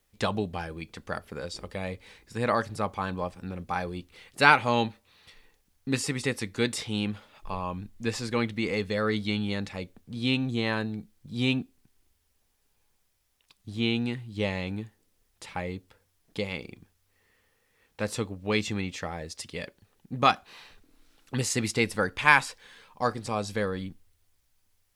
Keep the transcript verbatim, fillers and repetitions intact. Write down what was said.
double bye week to prep for this, okay? Because they had Arkansas Pine Bluff and then a bye week. It's at home. Mississippi State's a good team. Um, this is going to be a very yin-yang type, yin-yang, yin, yin-yang type game. That took way too many tries to get. But Mississippi State's very pass. Arkansas is very